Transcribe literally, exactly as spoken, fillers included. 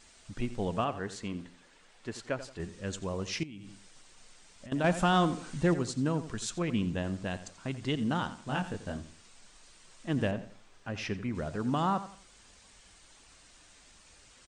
The people about her seemed disgusted as well as she, and I found there was no persuading them that I did not laugh at them, and that I should be rather mobbed.